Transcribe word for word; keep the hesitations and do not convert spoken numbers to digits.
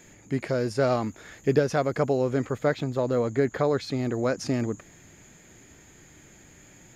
because um, it does have a couple of imperfections, although a good color sand or wet sand would